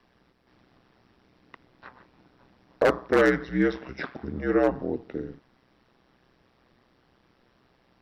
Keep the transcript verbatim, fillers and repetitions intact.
Отправить весточку не работает.